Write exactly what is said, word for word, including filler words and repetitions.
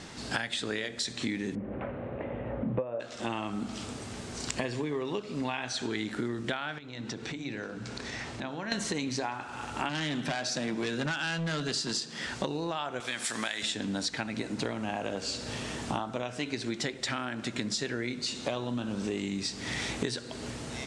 actually executed. But um, as we were looking last week, we were diving into Peter. Now, one of the things I, I am fascinated with, and I, I know this is a lot of information that's kind of getting thrown at us, uh, but I think as we take time to consider each element of these, is